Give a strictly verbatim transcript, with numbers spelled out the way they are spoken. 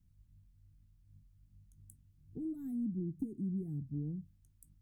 Ụlọ anyị bụ nke iri abụọ.